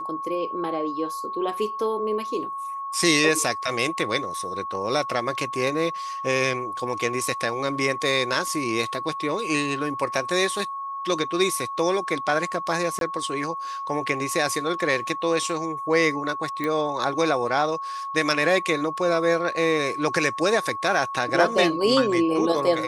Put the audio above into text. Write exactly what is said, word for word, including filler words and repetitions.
encontré maravilloso. ¿Tú la has visto, me imagino? Sí, exactamente. Bueno, sobre todo la trama que tiene, em, como quien dice, está en un ambiente nazi esta cuestión, y lo importante de eso es lo que tú dices, todo lo que el padre es capaz de hacer por su hijo, como quien dice, haciéndole creer que todo eso es un juego, una cuestión, algo elaborado, de manera de que él no pueda ver eh, lo que le puede afectar hasta Lo gran men- terrible, magnitud, lo todo lo que